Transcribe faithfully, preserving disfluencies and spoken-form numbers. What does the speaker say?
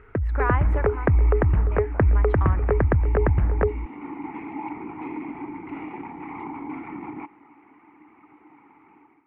Scribes are complex and therefore much honored.